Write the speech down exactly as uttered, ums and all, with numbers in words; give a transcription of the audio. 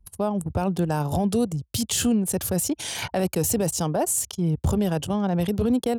fois, on vous parle de la rando des Pitchouns cette fois-ci, avec Sébastien Basse, qui est premier adjoint à la mairie de Bruniquel.